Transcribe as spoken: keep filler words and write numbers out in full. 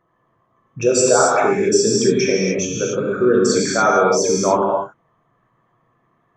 Just after this interchange, the concurrency travels through Nogha.